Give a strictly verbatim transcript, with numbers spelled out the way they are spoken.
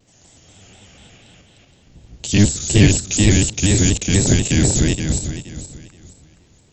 кис кис кис кис кис кис